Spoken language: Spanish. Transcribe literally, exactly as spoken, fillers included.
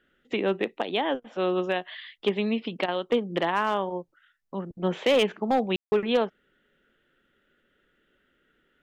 vestidos de payasos, o sea, ¿qué significado tendrá? O, o no sé, es como muy curioso.